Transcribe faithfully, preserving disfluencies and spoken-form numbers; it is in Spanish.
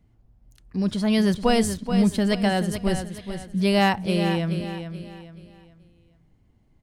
Muchos años después, después muchas décadas después, después llega... Eh, eh,